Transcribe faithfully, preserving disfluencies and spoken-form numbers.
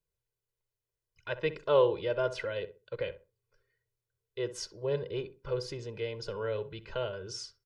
I think, oh, yeah, that's right. Okay. It's win eight postseason games in a row because